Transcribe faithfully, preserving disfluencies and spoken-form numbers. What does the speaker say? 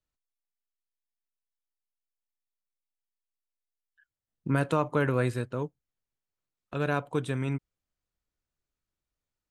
मैं तो आपको एडवाइस देता हूँ, अगर आपको जमीन